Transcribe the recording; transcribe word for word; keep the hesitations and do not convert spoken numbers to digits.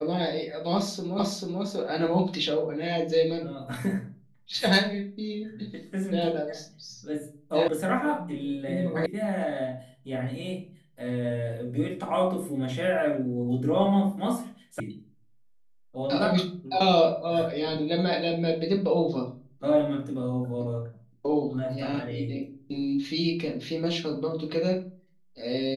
والله إيه، مصر مصر مصر، انا ما قمتش اهو، انا قاعد زي ما انا. اه. مش عارف ايه. لازم لا لا، تبدأ. بس بس بس هو بصراحة ال- الحاجات دي فيها يعني ايه، آه بيقول تعاطف ومشاعر و- ودراما في مصر. آه، والله. مش اه اه يعني لما لما بتبقى اوفر. اه لما بتبقى اوفر. اوفر الله يفتح يعني. عليك. كان في كان في مشهد برضو كده،